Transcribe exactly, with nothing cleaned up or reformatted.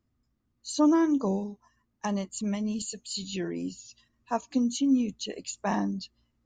Sonangol and its many subsidiaries have continued to expand.